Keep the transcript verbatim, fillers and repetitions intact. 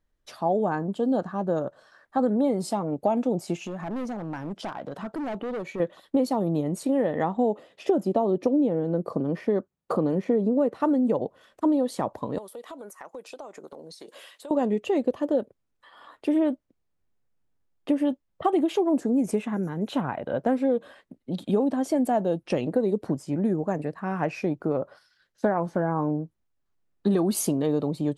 潮玩真的它的它的面向观众其实还面向的蛮窄的，它更加多的是面向于年轻人，然后涉及到的中年人呢，可能是可能是因为他们有他们有小朋友，所以他们才会知道这个东西。所以我感觉这个它的就是就是它的一个受众群体其实还蛮窄的，但是由于它现在的整一个的一个普及率，我感觉它还是一个非常非常流行的一个东西，